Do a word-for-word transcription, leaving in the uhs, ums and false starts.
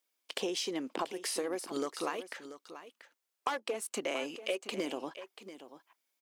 education and public service look like? Our guest today, Ed Knittel,